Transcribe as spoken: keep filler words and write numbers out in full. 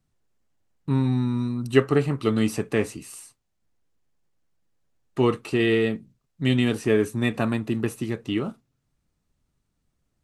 Mm, yo, por ejemplo, no hice tesis porque mi universidad es netamente investigativa.